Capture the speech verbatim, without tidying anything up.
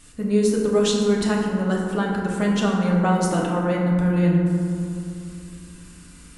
The news that the Russians were attacking the left flank of the French army aroused that horror in Napoleon.